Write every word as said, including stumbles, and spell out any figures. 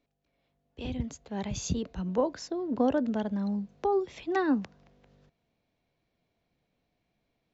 первенство россии по боксу город барнаул полуфинал